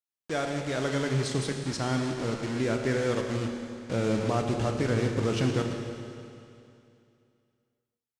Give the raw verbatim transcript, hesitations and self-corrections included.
आ रहे हैं कि अलग अलग हिस्सों से किसान दिल्ली आते रहे और अपनी बात उठाते रहे, प्रदर्शन कर